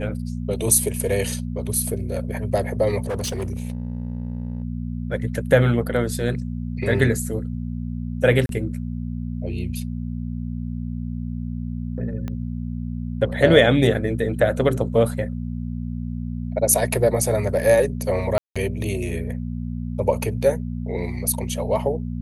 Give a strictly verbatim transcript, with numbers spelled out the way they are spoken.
بدوس في الفراخ، بدوس في ال... بحب بحب اعمل مكرونه بشاميل. انت بتعمل مكرونه بشاميل؟ أنت راجل مم. اسطوره، انت راجل كينج. حبيبي. آه، طب حلو يا عم، يعني انت انت اعتبر طباخ يعني. انا ساعات كده مثلا ابقى قاعد، اقوم رايح جايب لي طبق كبده وماسكه مشوحه